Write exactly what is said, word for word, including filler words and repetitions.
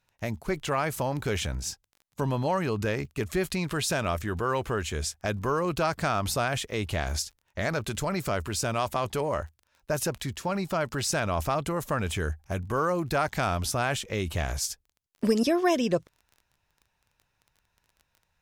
and quick-dry foam cushions. For Memorial Day, get fifteen percent off your Burrow purchase at burrow.com slash ACAST and up to twenty-five percent off outdoor. That's up to twenty-five percent off outdoor furniture at burrow.com slash ACAST. When you're ready to